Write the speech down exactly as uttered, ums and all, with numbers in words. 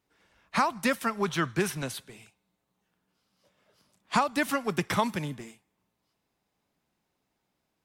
How different would your business be? How different would the company be?